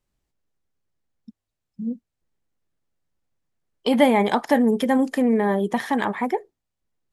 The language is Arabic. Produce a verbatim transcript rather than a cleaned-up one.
ايه ده؟ يعني اكتر من كده ممكن يتخن او حاجة؟